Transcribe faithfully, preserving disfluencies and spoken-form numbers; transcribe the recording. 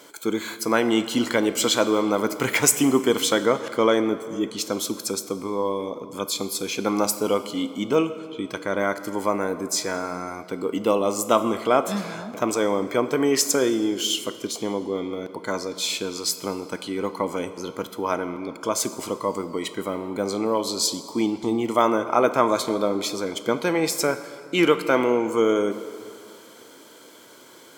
których co najmniej kilka nie przeszedłem nawet precastingu pierwszego. Kolejny jakiś tam sukces to było dwa tysiące siedemnasty rok i Idol, czyli taka reaktywowana edycja tego Idola z dawnych lat. Mhm. Tam zająłem piąte miejsce i już faktycznie mogłem pokazać się ze strony takiej rockowej, z repertuarem klasyków rockowych, bo i śpiewałem Guns N' Roses i Queen, Nirvana, ale tam właśnie udało mi się zająć piąte miejsce i rok temu w